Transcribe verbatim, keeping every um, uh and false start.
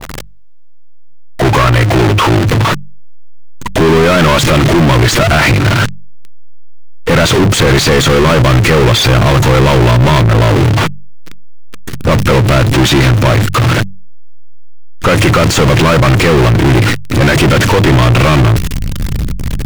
Kukaan ei kuullut huutamaan. Kuului ainoastaan kummallista ähinää. Eräs upseeri seisoi laivan keulassa ja alkoi laulaa maamme laulua. Tappelu päättyi siihen paikkaan. Kaikki katsoivat laivan keulan yli ja näkivät kotimaan rannan.